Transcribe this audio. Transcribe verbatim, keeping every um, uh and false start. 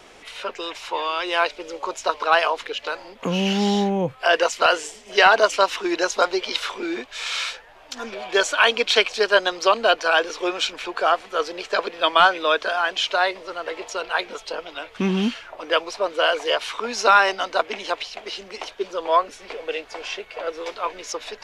Viertel vor, ja, ich bin so kurz nach drei aufgestanden. Oh. Äh, das war, ja, das war früh, das war wirklich früh. Das eingecheckt wird dann im Sonderteil des römischen Flughafens, also nicht da, wo die normalen Leute einsteigen, sondern da gibt es so ein eigenes Terminal. Mhm. Und da muss man sehr, sehr früh sein und da bin ich, hab ich, ich bin so morgens nicht unbedingt so schick, also und auch nicht so fit.